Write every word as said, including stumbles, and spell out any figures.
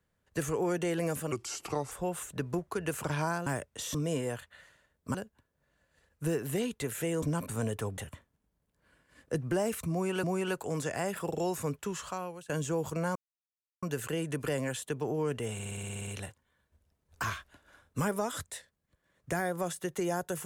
De veroordelingen van het strafhof, de boeken, de verhalen, maar meer. Maar we weten veel, snappen we het ook. Het blijft moeilijk, moeilijk onze eigen rol van toeschouwers en zogenaamde vredebrengers te beoordelen. Ah, maar wacht, daar was de theater